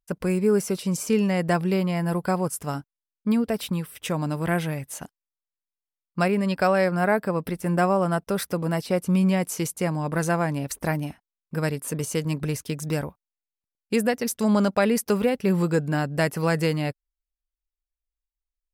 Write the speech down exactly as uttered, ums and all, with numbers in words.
появилось очень сильное давление на руководство, не уточнив, в чем оно выражается. Марина Николаевна Ракова претендовала на то, чтобы начать менять систему образования в стране, говорит собеседник, близкий к Сберу. Издательству-монополисту вряд ли выгодно отдать владение